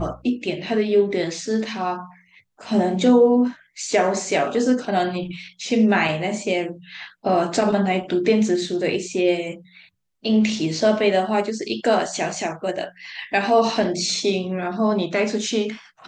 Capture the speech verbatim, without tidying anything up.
呃一点，它的优点是它可能就小小，就是可能你去买那些呃专门来读电子书的一些硬体设备的话，就是一个小小个的，然后很轻，然后你带出去